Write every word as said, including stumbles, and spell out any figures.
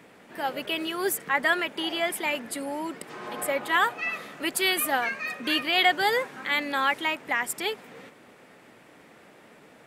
Uh, we can use other materials like jute, et cetera, which is uh, degradable and not like plastic.